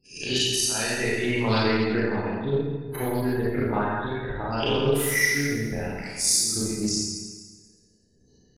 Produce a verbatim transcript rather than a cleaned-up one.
Ich sei der ehemalige Gemeindekunde der Gemeinde Adolf Schönberg gewesen.